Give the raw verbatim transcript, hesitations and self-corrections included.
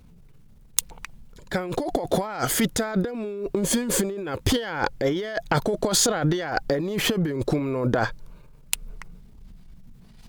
Kanko kɔkɔɔ a fitaa da mu mfimfini na pea a ɛyɛ akokɔ srade a ani hwɛ benkum no da.